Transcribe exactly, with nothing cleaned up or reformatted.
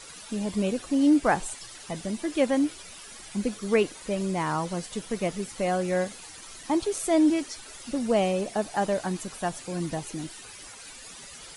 He had made a clean breast, had been forgiven, and the great thing now was to forget his failure and to send it the way of other unsuccessful investments.